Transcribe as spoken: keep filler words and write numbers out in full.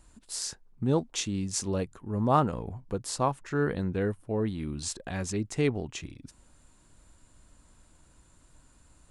milk cheese like Romano, but softer and therefore used as a table cheese.